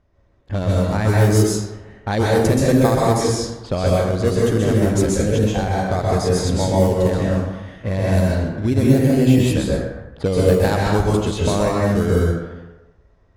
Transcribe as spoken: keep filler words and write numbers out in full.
Uh, I was I attended the caucus, so I was there for two months. I finished that caucus in a small little town, and we didn't have any issues there. So the app was just fine for